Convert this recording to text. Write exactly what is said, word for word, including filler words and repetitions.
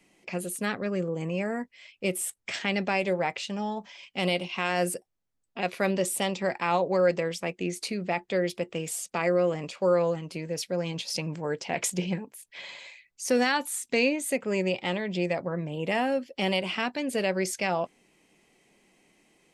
because it's not really linear. It's kind of bidirectional, and it has uh, from the center outward, there's like these two vectors, but they spiral and twirl and do this really interesting vortex dance. So that's basically the energy that we're made of, and it happens at every scale.